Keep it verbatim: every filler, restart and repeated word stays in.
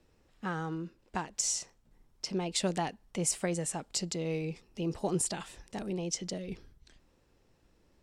um, but to make sure that this frees us up to do the important stuff that we need to do.